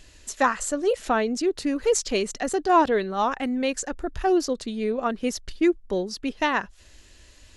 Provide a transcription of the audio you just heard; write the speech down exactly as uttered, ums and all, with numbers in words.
Vasily finds you to his taste as a daughter-in-law and makes a proposal to you on his pupil's behalf.